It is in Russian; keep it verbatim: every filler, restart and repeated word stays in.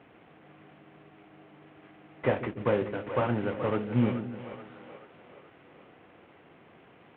Как избавиться от парня за сорок дней?